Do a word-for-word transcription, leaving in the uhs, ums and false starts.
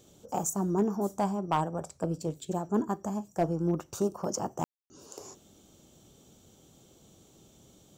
ऐसा मन होता है, बार बार कभी चिड़चिड़ापन आता है, कभी मूड ठीक हो जाता है।